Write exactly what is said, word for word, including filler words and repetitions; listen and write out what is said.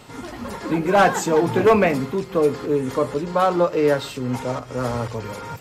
Ringrazio ulteriormente tutto il corpo di ballo e Assunta, la coreografa.